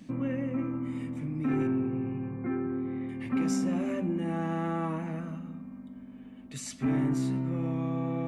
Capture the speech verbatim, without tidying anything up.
away from me. I guess I'm now dispensable.